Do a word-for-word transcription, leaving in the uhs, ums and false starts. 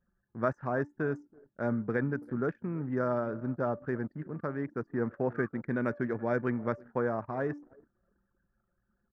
Was heißt es, ähm, Brände zu löschen? Wir sind da präventiv unterwegs, dass wir im Vorfeld den Kindern natürlich auch beibringen, was Feuer heißt.